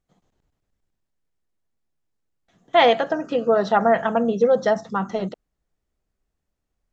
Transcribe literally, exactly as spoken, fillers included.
হ্যাঁ, এটা তুমি ঠিক বলেছো। আমার আমার নিজেরও জাস্ট মাথায়